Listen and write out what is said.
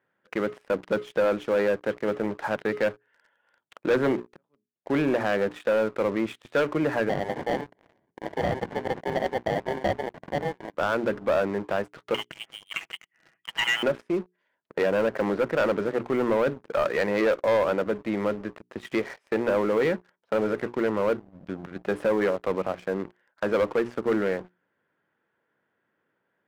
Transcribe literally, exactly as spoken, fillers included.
تركيبات الثابتة تشتغل شوية، التركيبات المتحركة لازم تاخد كل حاجة، تشتغل الطرابيش، تشتغل كل حاجة. بقى عندك بقى ان انت عايز تختار نفسي. يعني انا كمذاكر انا بذاكر كل المواد، يعني هي اه انا بدي مادة التشريح سن اولوية، بس انا بذاكر كل المواد بتساوي يعتبر، عشان عايز ابقى كويس في كله يعني.